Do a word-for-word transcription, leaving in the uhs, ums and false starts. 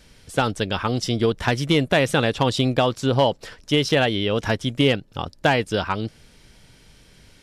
上整个行情由台积电带上来创新高之后，接下来也由台积电啊带着行